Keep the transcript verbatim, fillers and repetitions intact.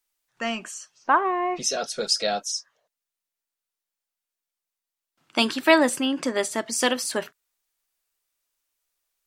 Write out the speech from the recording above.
Thanks. Bye. Peace out, Swift Scouts. Thank you for listening to this episode of Swift